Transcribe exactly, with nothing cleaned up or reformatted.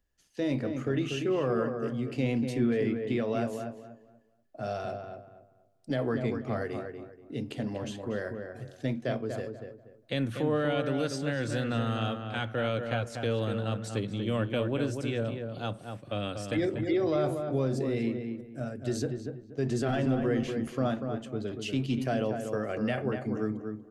think, I'm pretty sure that you came to a D L F uh, networking party in Kenmore Square. I think that was it. And for uh, the listeners in uh, Acra, Catskill, and upstate New York, uh, what is D L F uh, stand for? D L F was a uh, des the Design Liberation Front, which was a cheeky title for a networking group